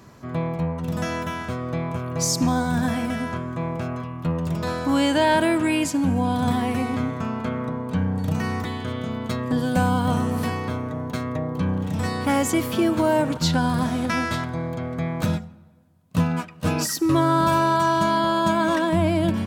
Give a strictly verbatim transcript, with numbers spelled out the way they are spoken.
Smile without a reason why. Love as if you were a child. Smile